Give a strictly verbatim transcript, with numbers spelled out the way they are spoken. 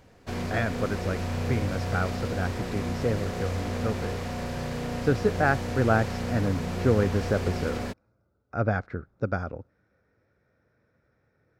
and what it's like being a spouse of an active duty sailor during COVID. So sit back, relax, and enjoy this episode of After the Battle.